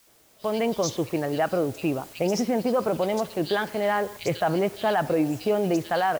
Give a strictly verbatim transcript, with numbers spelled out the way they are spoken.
Responden con su finalidad productiva. En ese sentido, proponemos que el Plan General establezca la prohibición de instalar